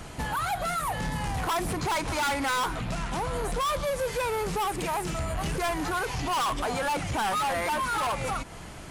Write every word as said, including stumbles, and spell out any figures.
Concentrate, Fiona. Why is it getting talking? Getting to the spot. Are your legs perfect? Go swap.